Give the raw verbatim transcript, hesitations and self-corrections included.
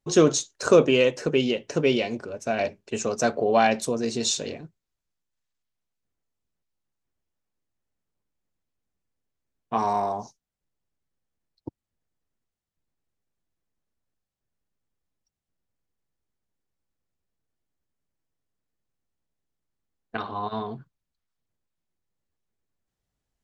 就特别特别严特别严格在，比如说在国外做这些实验啊。然后